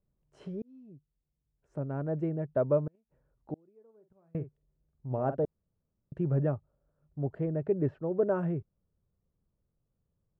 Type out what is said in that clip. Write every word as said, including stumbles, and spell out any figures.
छी, सनाना जे इन टब में कोरीअड़ो वेठो आहे। मां त थी भॼां, मूंखे इन खे ॾिसणो बि न आहे।